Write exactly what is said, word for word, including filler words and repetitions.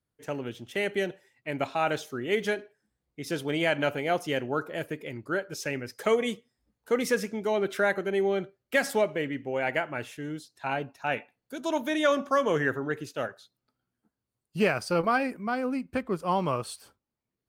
television champion and the hottest free agent. He says when he had nothing else, he had work ethic and grit, the same as Cody. Cody says he can go on the track with anyone. Guess what, baby boy? I got my shoes tied tight. Good little video and promo here from Ricky Starks. Yeah, so my my elite pick was almost